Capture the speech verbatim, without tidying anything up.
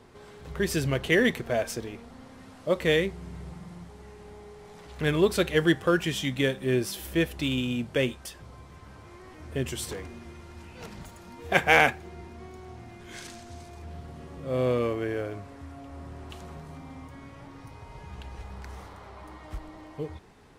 Increases my carry capacity. Okay. And it looks like every purchase you get is fifty bait. Interesting. Haha. Oh man. Oh,